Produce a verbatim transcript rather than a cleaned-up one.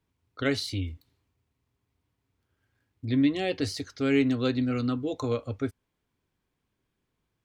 К России. Для меня это стихотворение Владимира Набокова апофеоз